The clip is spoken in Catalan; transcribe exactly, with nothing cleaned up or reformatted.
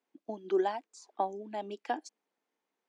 ondulats o una mica